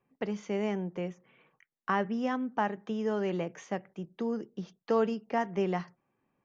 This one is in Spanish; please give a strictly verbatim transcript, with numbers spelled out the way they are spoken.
precedentes habían partido de la exactitud histórica de las